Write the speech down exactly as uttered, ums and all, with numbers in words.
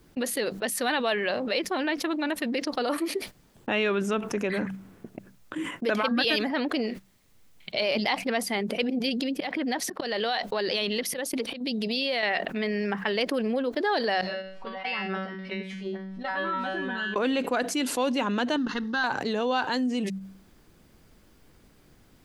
بس بس وانا بره بقيت اونلاين شوبينج وانا في البيت وخلاص. ايوه بالظبط كده. طب بتحبي يعني عامة، مثلا ممكن آه، الاكل مثلا تحبي تنزلي تجيبي انت الاكل بنفسك، ولا اللي هو ولا يعني اللبس بس اللي تحبي تجيبيه آه، من محلات والمول وكده، ولا كل حاجه عامه بتحبي تشوفيها؟ لا انا عامه بقول لك وقتي الفاضي عامه بحب اللي هو انزل